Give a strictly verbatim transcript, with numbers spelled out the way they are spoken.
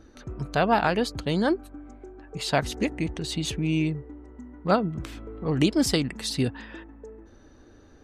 Und da war alles drinnen. Ich sag's wirklich, das ist wie ja, Lebenselixier.